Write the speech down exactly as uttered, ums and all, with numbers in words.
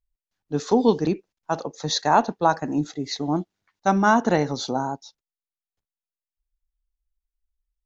De fûgelgryp hat op ferskate plakken yn Fryslân ta maatregels laad.